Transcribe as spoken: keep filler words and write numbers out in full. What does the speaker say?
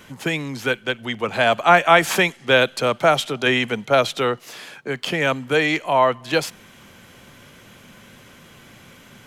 things that, that we would have. I, I think that uh, Pastor Dave and Pastor Kim, they are just